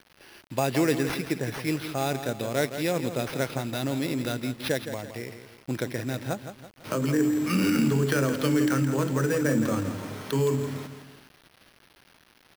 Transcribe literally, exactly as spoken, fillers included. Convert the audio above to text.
Bajaur agency की तहसील खार का दौरा किया और मुतासरा खानदानों में इमदादी चेक बांटे। उनका कहना था अगले दो चार हफ्तों में ठंड बहुत बढ़ने का इम्कान है, तो